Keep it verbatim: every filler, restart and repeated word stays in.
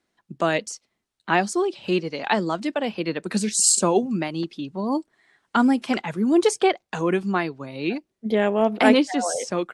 But I also like hated it. I loved it, but I hated it because there's so many people. I'm like, can everyone just get out of my way? Yeah, well, and I it's just wait. so